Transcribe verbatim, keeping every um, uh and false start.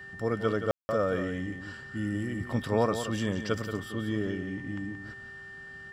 pored delegata i, i kontrolora suđenja i četvrtog sudije i, i